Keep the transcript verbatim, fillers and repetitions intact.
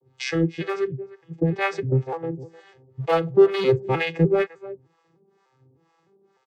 Sure, she does a fantastic performance, but for me, it's funny because, like,